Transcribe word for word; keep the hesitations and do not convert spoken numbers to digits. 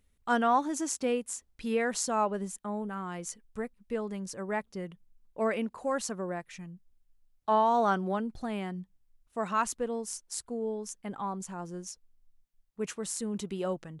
On all his estates, Pierre saw with his own eyes brick buildings erected or in course of erection, all on one plan, for hospitals, schools, and almshouses, which were soon to be opened.